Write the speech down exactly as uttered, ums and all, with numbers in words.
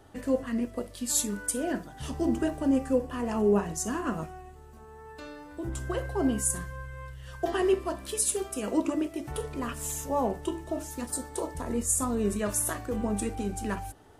Que ou pas n'importe qui sur terre. Ou doit connaître que ou pas là au hasard. Ou doit connaître ça. Ou pas n'importe qui sur terre. Ou doit mettre toute la foi, toute confiance totale et sans réserve. Ça que bon Dieu t'a dit la